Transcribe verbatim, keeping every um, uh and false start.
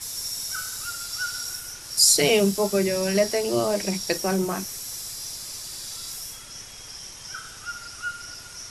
Sí, un poco. Yo le tengo el respeto al mar.